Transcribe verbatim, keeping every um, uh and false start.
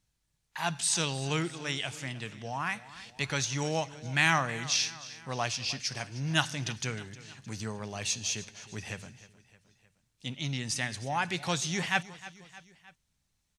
Absolutely offended. Why? Because your marriage relationship should have nothing to do with your relationship with heaven. In Indian standards. Why? Because you have